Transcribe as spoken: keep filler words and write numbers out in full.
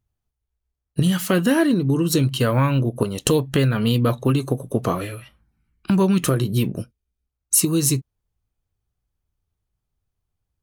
Ni afadhali niburuze mkia wangu kwenye tope na miiba kuliko kukupa wewe, mbwa mwitu alijibu. Siwezi